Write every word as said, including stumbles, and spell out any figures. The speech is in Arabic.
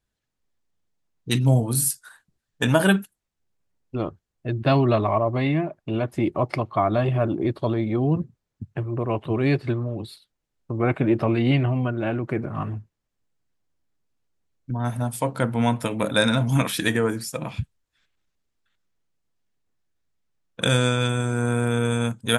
الموز. المغرب. لا. الدولة العربية التي أطلق عليها الإيطاليون إمبراطورية الموز. خد بالك الإيطاليين هم اللي قالوا كده عنه. ما احنا نفكر بمنطق بقى لان انا ما اعرفش الاجابه دي بصراحه. أه... يبقى